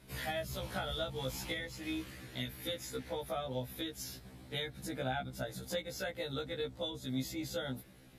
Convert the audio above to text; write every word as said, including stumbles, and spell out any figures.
has some kind of level of scarcity and fits the profile or fits their particular appetite. So take a second, look at their post. If you see certain